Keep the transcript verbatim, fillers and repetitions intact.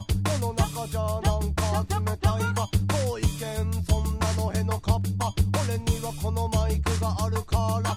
この中じゃなんか冷たいが遠いけんそんなのへのカッパ俺にはこのマイクがあるから